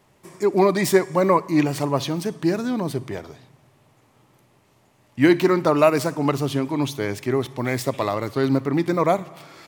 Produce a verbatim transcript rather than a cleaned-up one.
Uno dice, bueno, ¿y la salvación se pierde o no se pierde? Y hoy quiero entablar esa conversación con ustedes, quiero exponer esta palabra. Entonces, ¿me permiten orar?